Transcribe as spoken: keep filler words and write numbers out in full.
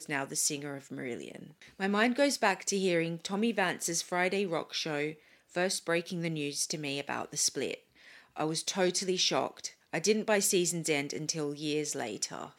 now the singer of Marillion. My mind goes back to hearing Tommy Vance's Friday Rock Show first breaking the news to me about the split. I was totally shocked. I didn't buy Season's End until years later.